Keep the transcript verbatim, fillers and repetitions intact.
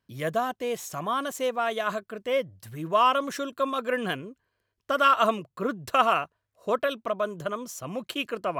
यदा ते समानसेवायाः कृते द्विवारं शुल्कम् अगृह्णन् तदा अहं क्रुद्धः होटेल्प्रबन्धनं सम्मुखीकृतवान्।